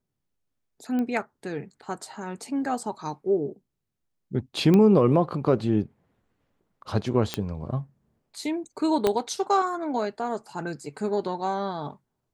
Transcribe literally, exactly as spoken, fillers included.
상비약들 다 잘 챙겨서 가고, 그 짐은 얼마큼까지 가지고 갈 수 있는 거야? 짐? 그거 너가 추가하는 거에 따라서 다르지. 그거 너가